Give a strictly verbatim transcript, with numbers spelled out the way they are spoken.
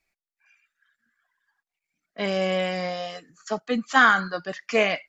Eh, sto pensando perché